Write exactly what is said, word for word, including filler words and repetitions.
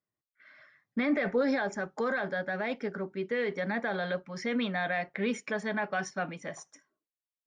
Nende põhjal saab korraldada väikegrupi tööd ja nädalalõpu seminare kristlasena kasvamisest.